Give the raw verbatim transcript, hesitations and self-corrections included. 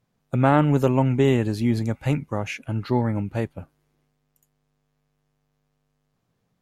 A man with a long beard is using a paintbrush and drawing on paper.